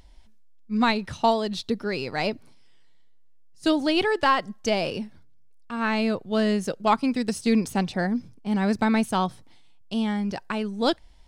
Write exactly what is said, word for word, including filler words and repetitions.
my college degree, right? So later that day, I was walking through the student center and I was by myself and I looked